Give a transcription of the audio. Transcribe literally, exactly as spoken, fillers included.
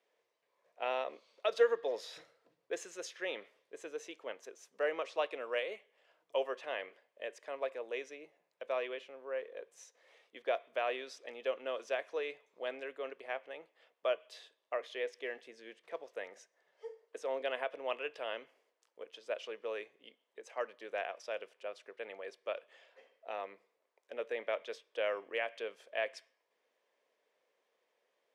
Um, observables. This is a stream. This is a sequence. It's very much like an array over time. It's kind of like a lazy evaluation array. It's, you've got values, and you don't know exactly when they're going to be happening, but ArcsJS guarantees you a couple things. It's only going to happen one at a time, which is actually really, it's hard to do that outside of JavaScript anyways, but um, another thing about just uh, reactive X